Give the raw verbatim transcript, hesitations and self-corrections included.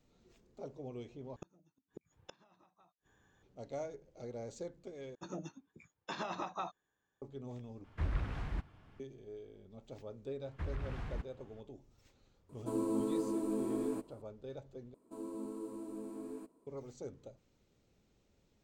tal como lo dijimos acá, agradecerte porque nos enorgullece eh, nuestras banderas tengan un candidato como tú. Nos enorgullece que nuestras banderas tengan tú representa.